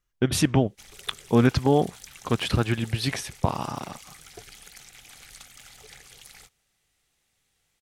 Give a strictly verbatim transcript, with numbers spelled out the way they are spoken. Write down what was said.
Même si bon, honnêtement, quand tu traduis les musiques, c'est pas.